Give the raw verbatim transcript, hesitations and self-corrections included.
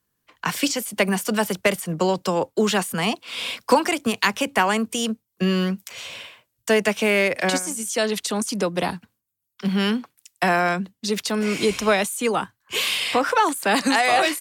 a fičať si tak na stodvadsať percent, bolo to úžasné. Konkrétne, aké talenty, mm, to je také... Uh... Čo si zistila, že v čom si dobrá? Uh-huh. Uh... Že v čom je tvoja sila? Pochvál sa. Uh...